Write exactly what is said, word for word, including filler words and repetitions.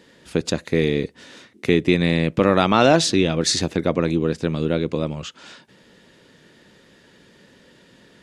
fechas que, que tiene programadas y a ver si se acerca por aquí, por Extremadura, que podamos